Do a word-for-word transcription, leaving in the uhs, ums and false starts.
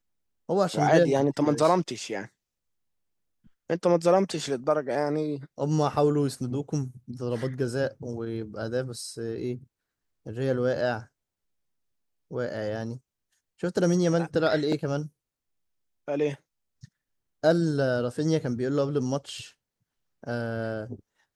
هو عشان وعادي جامد يعني، انت ما يا باشا. اتظلمتش يعني، انت ما اتظلمتش للدرجة يعني. هم حاولوا يسندوكم بضربات جزاء وبأداء، بس ايه، الريال واقع، واقع يعني. شفت لامين يامال طلع قال ايه كمان؟ قال ايه؟ قال رافينيا كان بيقول له قبل الماتش، آه